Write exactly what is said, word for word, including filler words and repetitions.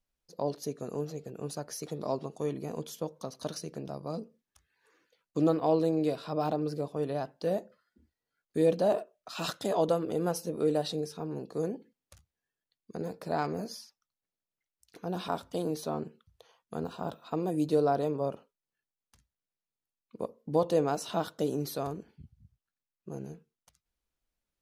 olti sekund, o'n sekund, o'n sakkiz sekund oldin qo'yilgan, o'ttiz to'qqiz qirq sekund avval. Bundan oldingi xabarimizga qo'yilyapti. Bu yerda haqiqiy odam emas deb o'ylashingiz ham mumkin. Mana kiramiz. Mana haqiqiy inson. Mana har hamma videolari ham bor. Bot emas, haqiqiy inson. Mana